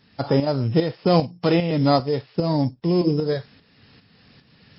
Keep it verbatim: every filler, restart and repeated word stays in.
Tem a versão Premium, a versão Plus, a versão...